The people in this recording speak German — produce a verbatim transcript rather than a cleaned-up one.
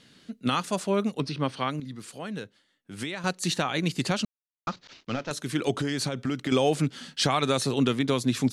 nachverfolgen und sich mal fragen, liebe Freunde, wer hat sich da eigentlich die Taschen gemacht? Man hat das Gefühl, okay, ist halt blöd gelaufen, schade, dass das unter Windhorst nicht funktioniert.